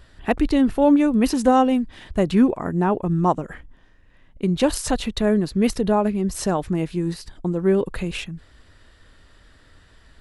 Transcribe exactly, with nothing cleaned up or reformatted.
Happy to inform you, Missus Darling, that you are now a mother. In just such a tone as Mister Darling himself may have used on the real occasion.